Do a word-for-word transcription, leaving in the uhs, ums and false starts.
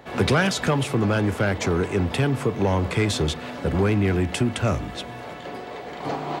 The glass comes from the manufacturer in ten-foot-long cases that weigh nearly two tons.